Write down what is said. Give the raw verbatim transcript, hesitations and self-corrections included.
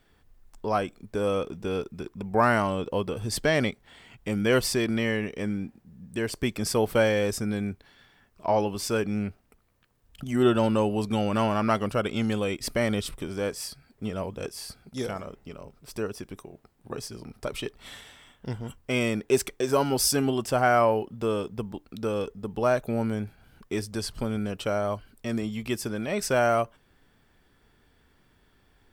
like the the the, the brown or the Hispanic, and they're sitting there and they're speaking so fast, and then all of a sudden you really don't know what's going on. I'm not gonna try to emulate Spanish because that's you know that's yeah. kind of you know stereotypical racism type shit. Mm-hmm. And it's it's almost similar to how the the the the black woman is disciplining their child, and then you get to the next aisle,